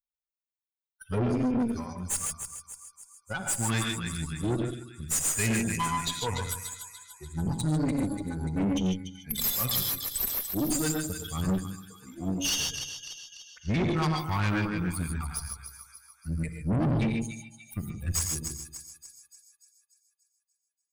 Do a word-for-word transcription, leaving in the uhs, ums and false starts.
Closing the garden sites. That's why planting water and sustainable managed forests is not only good for the region and its budget, but also for the climate that we all share. Clean up fire and everything else, and get more heat from the best business.